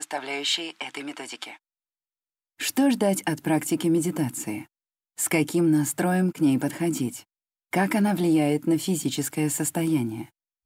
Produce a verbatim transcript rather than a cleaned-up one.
составляющие этой методики. Что ждать от практики медитации? С каким настроем к ней подходить? Как она влияет на физическое состояние?